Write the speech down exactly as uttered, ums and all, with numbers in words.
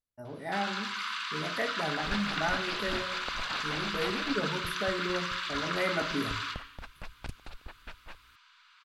ở Hội An thì nó cách Đà Nẵng ba mươi cây, thì lúc đấy rất nhiều homestay luôn và nó ngay mặt biển.